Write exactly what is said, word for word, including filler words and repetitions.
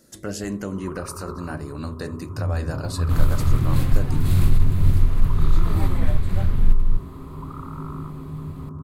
Es presenta un llibre extraordinari, un autèntic treball de recerca gastronòmica típic.